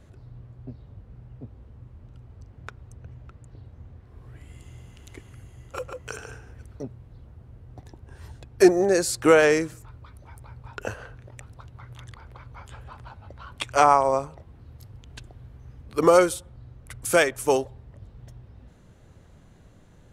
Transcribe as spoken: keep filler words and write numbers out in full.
In this grave, hour, the most fateful